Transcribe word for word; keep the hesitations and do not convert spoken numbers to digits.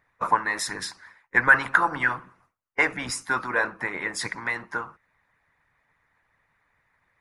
japoneses. El manicomio he visto durante el segmento